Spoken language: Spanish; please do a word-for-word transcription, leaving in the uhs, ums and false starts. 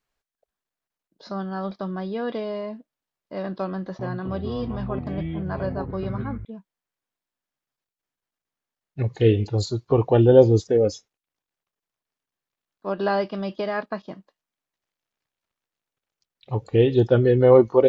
Son adultos mayores, eventualmente se van a Cuando morir, van a mejor tener morir, una red de mejor apoyo más tener. amplia. Ok, entonces, ¿por cuál de las dos te vas? Por la de que me quiera harta gente. Ok, yo también me voy por